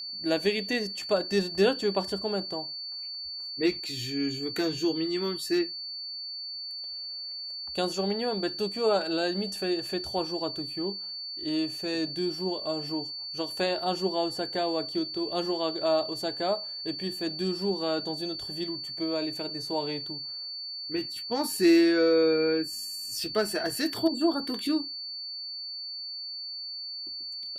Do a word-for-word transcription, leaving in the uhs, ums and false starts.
La vérité, tu pas déjà tu veux partir combien de temps? Mec, je, je veux quinze jours minimum, tu sais. Quinze jours minimum, ben Tokyo, à la limite, fait, fait trois jours à Tokyo et fait deux jours, un jour. Genre, fait un jour à Osaka ou à Kyoto, un jour à, à Osaka, et puis fait deux jours euh, dans une autre ville où tu peux aller faire des soirées et tout. Mais tu penses, c'est. Euh, c'est- je sais pas, c'est assez trente jours à Tokyo?